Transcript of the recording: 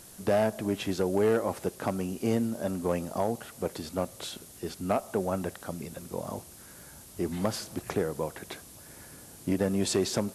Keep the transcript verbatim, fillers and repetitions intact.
that which is aware of the coming in and going out, but is not, is not the one that come in and go out. You must be clear about it. You then you say something